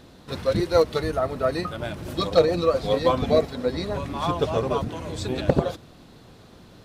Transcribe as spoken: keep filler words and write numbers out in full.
الطريق ده والطريق اللي عمود عليه تمام، دول طريقين رئيسيين كبار في المدينه، ست كهرباء وست كهرباء